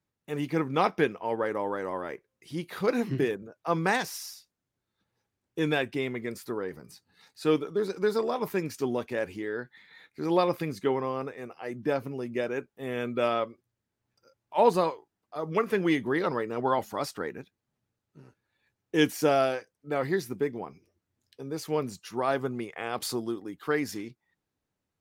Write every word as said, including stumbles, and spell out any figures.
And he could have not been all right, all right, all right. He could have been a mess in that game against the Ravens. So th- there's there's a lot of things to look at here. There's a lot of things going on, and I definitely get it. And um, also, uh, one thing we agree on right now, we're all frustrated. It's uh, now here's the big one, and this one's driving me absolutely crazy.